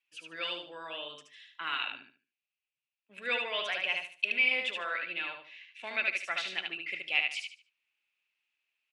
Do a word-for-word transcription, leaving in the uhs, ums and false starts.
real world, um, real world, I guess, image or, you know, form of expression that we could get